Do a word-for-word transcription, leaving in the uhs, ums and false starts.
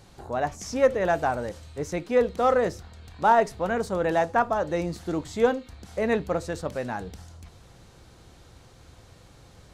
A las siete de la tarde, Ezequiel Torres va a exponer sobre la etapa de instrucción en el proceso penal.